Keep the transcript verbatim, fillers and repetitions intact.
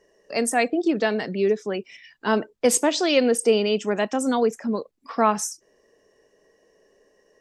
And so I think you've done that beautifully, um, especially in this day and age where that doesn't always come across